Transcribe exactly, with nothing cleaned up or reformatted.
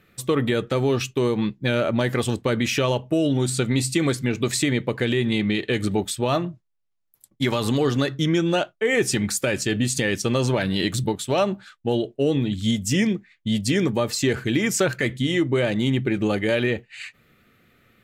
в восторге от того, что Microsoft пообещала полную совместимость между всеми поколениями Xbox One. И, возможно, именно этим, кстати, объясняется название Xbox One. Мол, он един, един во всех лицах, какие бы они ни предлагали